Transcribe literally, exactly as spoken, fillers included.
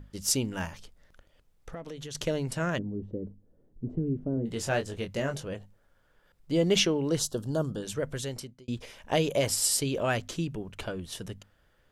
it seemed like. Probably just killing time, Wu said, until he finally decided to get down to it. The initial list of numbers represented the A S C I keyboard codes for the